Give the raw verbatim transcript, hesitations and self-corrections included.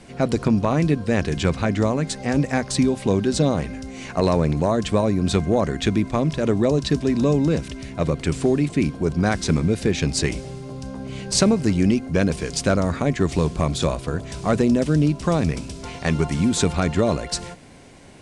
have the combined advantage of hydraulics and axial flow design, allowing large volumes of water to be pumped at a relatively low lift of up to forty feet with maximum efficiency. Some of the unique benefits that our HydroFlow pumps offer are they never need priming, and with the use of hydraulics,